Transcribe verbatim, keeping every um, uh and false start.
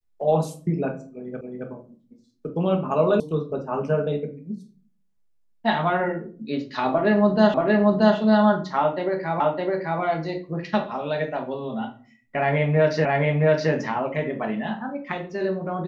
অস্থির লাগছিল এরকম এরকম জিনিস। তো তোমার ভালো লাগে toast বা ঝাল ঝাল টাইপের জিনিস? হ্যাঁ, আমার এই খাবারের মধ্যে খাবারের মধ্যে আসলে আমার ঝাল টাইপের খাবার ঝাল টাইপের খাবার যে খুব একটা ভালো লাগে তা বলবো না। কারণ আমি এমনি হচ্ছে ঝাল খাইতে পারি না। আমি খাইতে চাইলে মোটামুটি